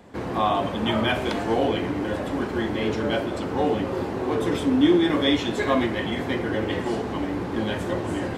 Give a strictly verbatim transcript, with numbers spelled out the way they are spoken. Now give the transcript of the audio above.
Um, a new method of rolling. I mean, there's two or three major methods of rolling. What's there some new innovations coming that you think are going to be cool coming in the next couple of years?